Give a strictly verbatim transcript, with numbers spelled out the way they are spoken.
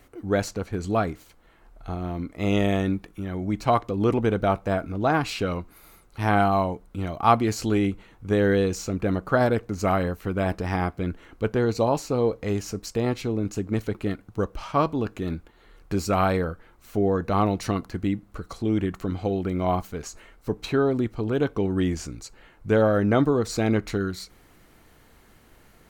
rest of his life. Um, and, you know, we talked a little bit about that in the last show, how, you know, obviously there is some democratic desire for that to happen, but there is also a substantial and significant Republican desire for Donald Trump to be precluded from holding office for purely political reasons. There are a number of senators